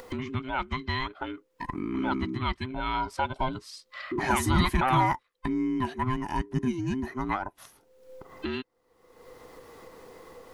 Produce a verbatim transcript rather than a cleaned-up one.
مش بنعدل ده بنعدل دلوقتي ما صعب خالص. بس الفكرة إن إحنا بنعدل إن إحنا نعرف